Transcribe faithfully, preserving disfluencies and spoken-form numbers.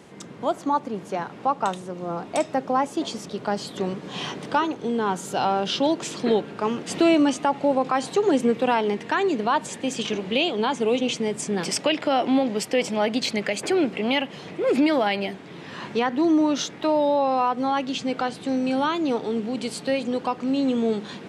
Вот смотрите, показываю. Это классический костюм. Ткань у нас шелк с хлопком. Стоимость такого костюма из натуральной ткани двадцать тысяч рублей. У нас розничная цена. Сколько мог бы стоить аналогичный костюм, например, ну, в Милане? Я думаю, что аналогичный костюм в Милане, он будет стоить, ну, как минимум